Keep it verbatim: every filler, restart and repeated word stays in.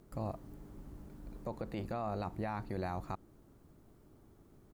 ก็ปกติก็หลับยากอยู่แล้วครับ